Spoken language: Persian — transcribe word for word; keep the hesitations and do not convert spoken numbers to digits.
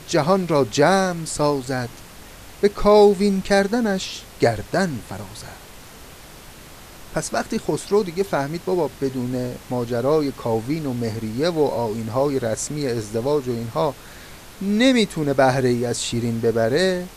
جهان را جمع سازد، به کاوین کردنش گردن فرازد. پس وقتی خسرو دیگه فهمید بابا بدون ماجرای کاوین و مهریه و آیین‌های رسمی ازدواج و اینها نمیتونه بهره ای از شیرین ببره،